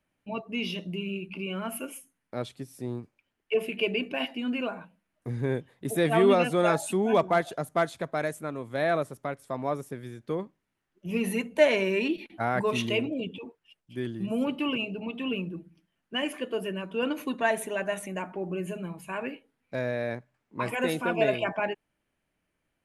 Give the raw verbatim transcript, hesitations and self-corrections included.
Um monte de, gen- de crianças. Acho que sim. Eu fiquei bem pertinho de lá, E você porque a viu a Zona universidade fica Sul, a lá. parte, as partes que aparecem na novela, essas partes famosas, você visitou? Visitei, Ah, que gostei lindo. muito. Delícia. Muito lindo, muito lindo. Não é isso que eu estou dizendo, Arthur. Eu não fui para esse lado assim da pobreza, não, sabe? É, mas Aquelas tem favelas que também. aparecem.